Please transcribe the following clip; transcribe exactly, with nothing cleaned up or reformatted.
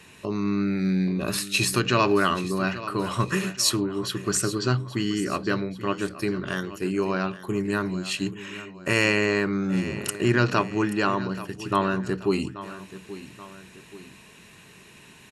Uhm, s ci sto già lavorando, ecco, su su questa cosa qui. Abbiamo un progetto in mente, io e alcuni miei amici, ehm, in realtà vogliamo effettivamente poi